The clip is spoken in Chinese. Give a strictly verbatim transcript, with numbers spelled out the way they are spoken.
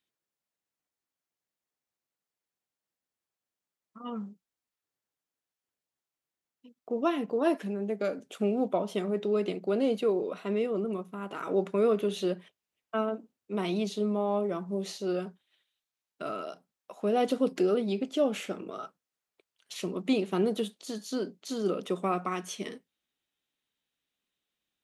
哦。国外国外可能那个宠物保险会多一点，国内就还没有那么发达。我朋友就是他买一只猫，然后是，呃，回来之后得了一个叫什么什么病，反正就是治治治了就花了八千。